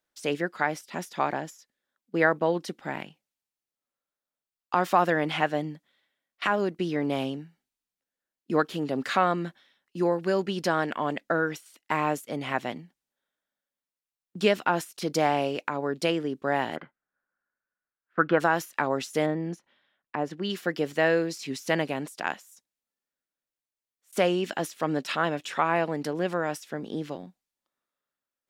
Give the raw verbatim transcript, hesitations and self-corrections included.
Savior Christ has taught us, we are bold to pray. Our Father in heaven, hallowed be your name. Your kingdom come, your will be done on earth as in heaven. Give us today our daily bread. Forgive us our sins, as we forgive those who sin against us. Save us from the time of trial and deliver us from evil.